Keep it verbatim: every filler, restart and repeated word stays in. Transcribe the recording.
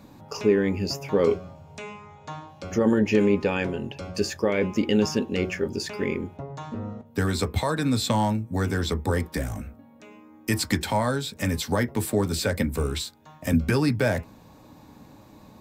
clearing his throat. Drummer Jimmy Diamond described the innocent nature of the scream. There is a part in the song where there's a breakdown. It's guitars, and it's right before the second verse, and Billy Beck